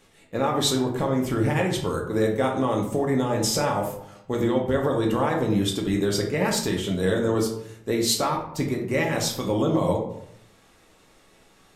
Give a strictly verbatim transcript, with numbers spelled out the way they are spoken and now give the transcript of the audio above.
And obviously we're coming through Hattiesburg. They had gotten on forty-nine South, where the old Beverly Drive-In used to be. There's a gas station there, and there was they stopped to get gas for the limo.